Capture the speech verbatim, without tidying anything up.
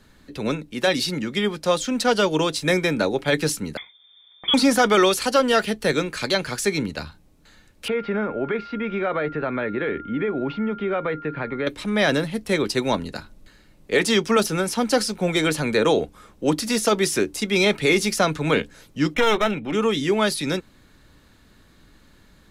통은 이달 이십육일부터 순차적으로 진행된다고 밝혔습니다. 통신사별로 사전 예약 혜택은 각양각색입니다. 케이티는 오백십이 기가바이트 단말기를 이백오십육 기가바이트 가격에 판매하는 혜택을 제공합니다. 엘지 유플러스는 선착순 고객을 상대로 오티티 서비스 티빙의 베이직 상품을 육 개월간 무료로 이용할 수 있는